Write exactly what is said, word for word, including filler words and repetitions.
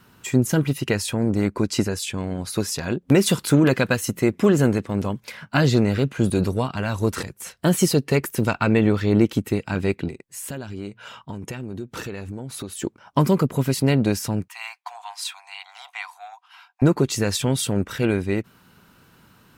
une simplification des cotisations sociales, mais surtout la capacité pour les indépendants à générer plus de droits à la retraite. Ainsi, ce texte va améliorer l'équité avec les salariés en termes de prélèvements sociaux. En tant que professionnels de santé conventionnés libéraux, nos cotisations sont prélevées